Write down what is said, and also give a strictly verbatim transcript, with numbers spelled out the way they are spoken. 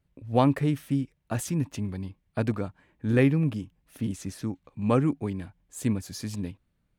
ꯋꯥꯡꯈꯩ ꯐꯤ ꯑꯁꯤꯅꯆꯤꯡꯕꯅꯤ ꯑꯗꯨꯒ ꯂꯩꯔꯨꯝꯒꯤ ꯐꯤꯁꯤꯁꯨ ꯃꯔꯨꯑꯣꯏꯅ ꯁꯤꯃꯁꯨ ꯁꯤꯖꯤꯟꯅꯩ꯫